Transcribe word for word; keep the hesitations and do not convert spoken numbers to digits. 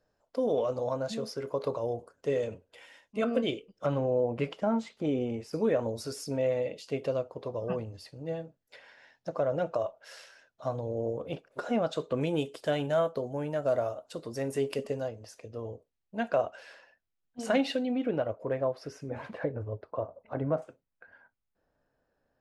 と、あの、お話をうん、することが多くて、で、やっぱうん、り、あの、劇団四季、すごい、あの、おすすめしていただくことが多いんですよね。だからなんか、あの、一回はちょっと見に行きたいなと思いながら、ちょっと全然行けてないんですけど、なんか、最うん。初に見るならこれがおすすめみたいなのとかあります？